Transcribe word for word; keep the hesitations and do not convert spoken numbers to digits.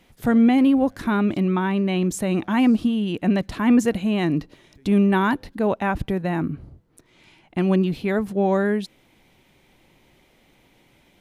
For many will come in my name, saying, I am he, and the time is at hand. Do not go after them. And when you hear of wars